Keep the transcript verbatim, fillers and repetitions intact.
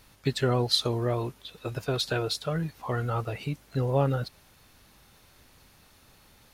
Peter also wrote the first ever story for another hit, Nirvana's